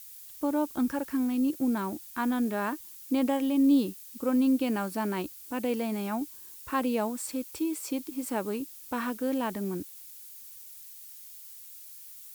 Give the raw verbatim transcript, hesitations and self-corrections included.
परब ओंखारखांनायनि उनाव, आनन्दआ नेदारलेन्डनि ग्र'निंगेनआव जानाय बादायलायनायाव फारिआव सेथि सीद हिसाबै बाहागो लादोंमोन।